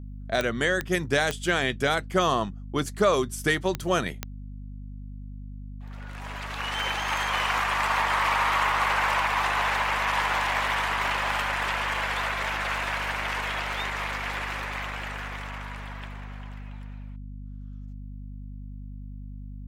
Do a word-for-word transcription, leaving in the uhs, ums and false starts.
at American Giant dot com with code staple twenty.